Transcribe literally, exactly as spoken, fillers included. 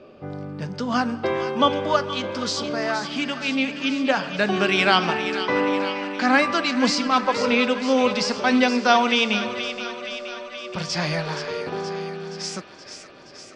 Dan Tuhan membuat itu supaya hidup ini indah dan berirama. Karena itu di musim apapun hidupmu di sepanjang tahun ini, percayalah,